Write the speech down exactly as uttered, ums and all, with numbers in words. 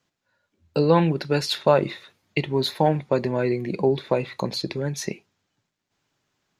Along with West Fife, it was formed by dividing the Old Fife constituency.